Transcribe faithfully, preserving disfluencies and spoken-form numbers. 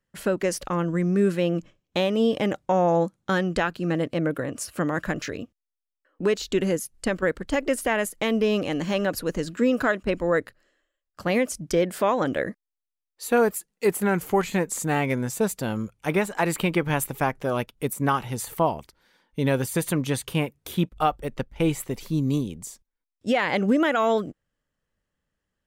focused on removing any and all undocumented immigrants from our country, which, due to his temporary protected status ending and the hang-ups with his green card paperwork, Clarence did fall under. So it's it's an unfortunate snag in the system. I guess I just can't get past the fact that, like, it's not his fault. You know, the system just can't keep up at the pace that he needs. Yeah, and we might all